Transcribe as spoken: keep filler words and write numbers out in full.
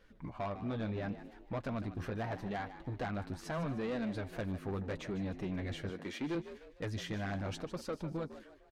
ha nagyon ilyen matematikus vagy, lehet, hogy át, utána tudsz számolni, de jellemzően felül fogod becsülni a tényleges vezetési időt, ez is ilyen általános tapasztalatunk volt.